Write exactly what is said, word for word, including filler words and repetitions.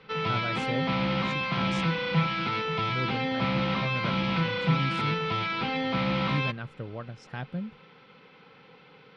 Have I said? She asked. More than I could honorably and truly say. Even after what has happened?